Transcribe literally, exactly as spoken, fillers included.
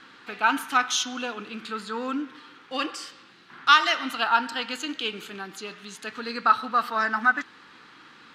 für Ganztagsschule und Inklusion. Und alle unsere Anträge sind gegenfinanziert, wie es der Kollege Bachhuber vorher noch mal beschrieben hat.